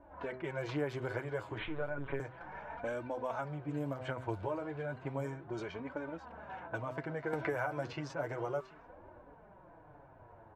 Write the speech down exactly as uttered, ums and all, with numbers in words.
یک انرژی عجیب غریب خوشی دارن که ما با هم میبینیم، همچنان فوتبال هم میبینن تیمای گذاشتنی خود امروز. من فکر میکردم که همه چیز اگر ولد